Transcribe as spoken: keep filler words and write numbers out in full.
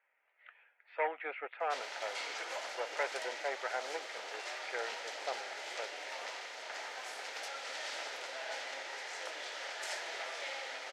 Soldiers' Retirement Home, where President Abraham Lincoln lived during his summer as president.